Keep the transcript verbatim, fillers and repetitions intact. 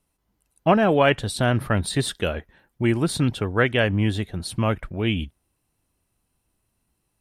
On our way to San Francisco, we listened to reggae music and smoked weed.